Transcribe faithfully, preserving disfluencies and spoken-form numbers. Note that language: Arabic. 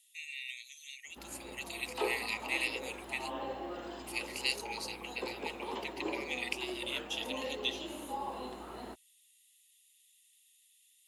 رحت فمراتي قالت لي اعملي لي عمل وكده. فقالت لي خلاص اعمل لك عمل وتكتب العمل. قالت لي يعني مش عايزين واحد يشوف.